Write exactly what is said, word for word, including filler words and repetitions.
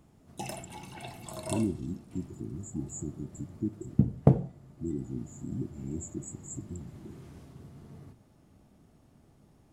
Valérie et Bronze ne sont petits côtés, mais la jeune fille reste sur ses gardes.